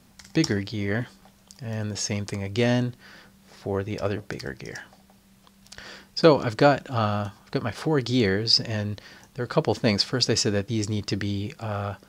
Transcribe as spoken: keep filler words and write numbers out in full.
bigger gear, and the same thing again for the other bigger gear. So I've got uh, I've got my four gears, and there are a couple things. First, I said that these need to be uh,